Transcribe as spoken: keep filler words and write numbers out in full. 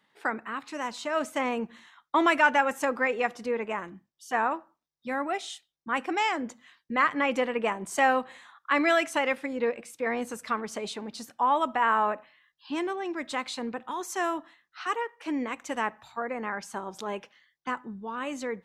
from after that show saying, oh my God, that was so great. You have to do it again. So your wish, my command. Matt and I did it again. So I'm really excited for you to experience this conversation, which is all about handling rejection, but also how to connect to that part in ourselves, like that wiser,